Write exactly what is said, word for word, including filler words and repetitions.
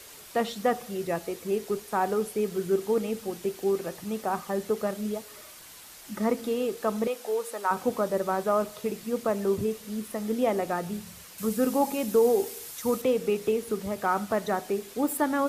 तशद्दुद किए जाते थे। कुछ सालों से बुजुर्गों ने पोते को रखने का हल तो कर लिया। घर के कमरे को सलाखों का दरवाज़ा और खिड़कियों पर लोहे की संगलियां लगा दी। बुजुर्गों के दो छोटे बेटे सुबह काम पर जाते। उस समय